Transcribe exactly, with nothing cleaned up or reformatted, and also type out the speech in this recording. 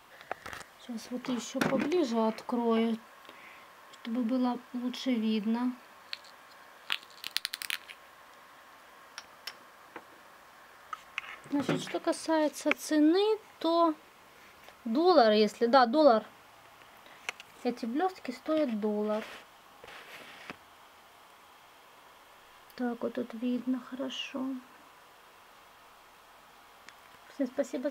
Сейчас вот еще поближе открою, чтобы было лучше видно. Значит, что касается цены, то доллар, если, да, доллар, эти блестки стоят доллар. Так, вот тут видно хорошо. Всем спасибо